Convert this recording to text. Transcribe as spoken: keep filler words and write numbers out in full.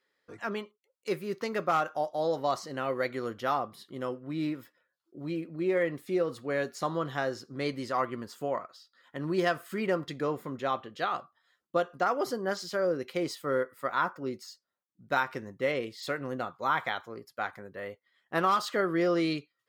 Like, I mean, if you think about all, all of us in our regular jobs, you know, we've we we are in fields where someone has made these arguments for us, and we have freedom to go from job to job. But that wasn't necessarily the case for for athletes back in the day. Certainly not black athletes back in the day. And Oscar really